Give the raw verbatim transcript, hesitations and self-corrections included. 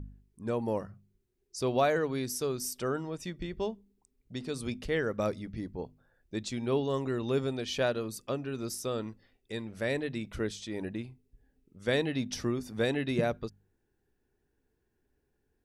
No more. So why are we so stern with you people? Because we care about you people, that you no longer live in the shadows under the sun in vanity Christianity, vanity truth, vanity apostolic.